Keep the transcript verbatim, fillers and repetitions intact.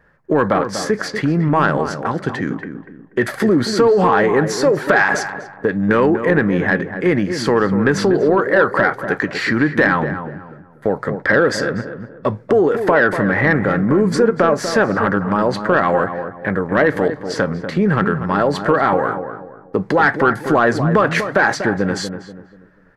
or about sixteen miles altitude. It flew so high and so fast that no enemy had any sort of missile or aircraft that could shoot it down. For comparison, a bullet fired from a handgun moves at about seven hundred miles per hour, and a rifle seventeen hundred miles per hour. The Blackbird flies much faster than a...